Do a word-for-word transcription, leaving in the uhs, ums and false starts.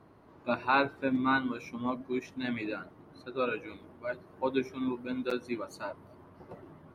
به حرف من و شما گوش نمیدن. ستاره جون باید خودشون رو بندازی وسط.